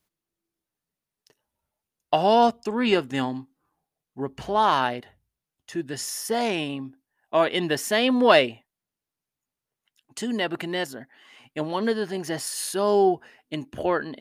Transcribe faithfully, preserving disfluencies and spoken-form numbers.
all three of them replied to the same, or in the same way, to Nebuchadnezzar. And one of the things that's so important